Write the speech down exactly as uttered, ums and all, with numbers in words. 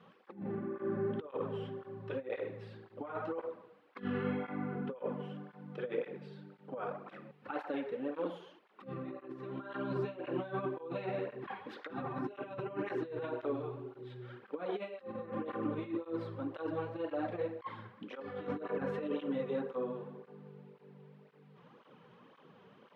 dos, tres, cuatro, dos, tres, cuatro. Hasta ahí tenemos. Seres humanos del nuevo poder, esclavos de ladrones de datos, guayeros recluidos, fantasmas de la red, jockeys de placer inmediato.